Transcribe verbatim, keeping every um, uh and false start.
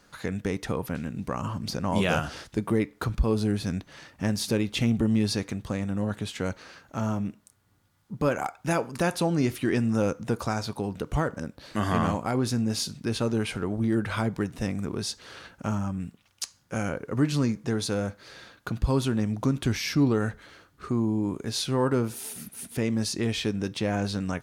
and Beethoven and Brahms and all yeah. the, the great composers and, and study chamber music and play in an orchestra. Um, but that that's only if you're in the, the classical department. Uh-huh. You know, I was in this this other sort of weird hybrid thing that was um, uh, originally there was a composer named Gunther Schuller who is sort of famous-ish in the jazz and like